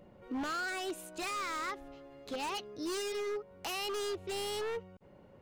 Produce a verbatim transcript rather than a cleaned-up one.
My staff get you anything?